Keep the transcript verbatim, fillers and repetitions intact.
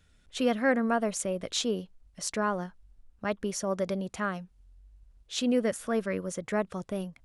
She had heard her mother say that she, Estralla, might be sold at any time. She knew that slavery was a dreadful thing.